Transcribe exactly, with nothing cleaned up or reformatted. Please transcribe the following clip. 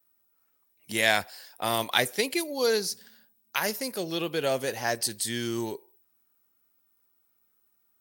Yeah, um, I think it was I think a little bit of it had to do